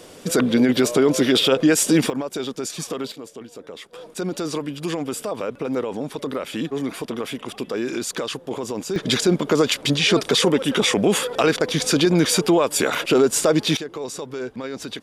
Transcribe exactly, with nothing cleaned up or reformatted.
Gdzie niegdzie stojących jeszcze jest informacja, że to jest historyczna stolica Kaszub. Chcemy też zrobić dużą wystawę plenerową fotografii, różnych fotografików tutaj z Kaszub pochodzących, gdzie chcemy pokazać pięćdziesiąt Kaszubek i Kaszubów, ale w takich codziennych sytuacjach, żeby przedstawić ich jako osoby mające ciekawe